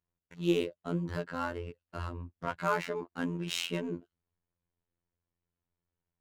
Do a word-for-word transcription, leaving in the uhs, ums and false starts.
ये अंधकारे अहं प्रकाशम् अन्विष्यन्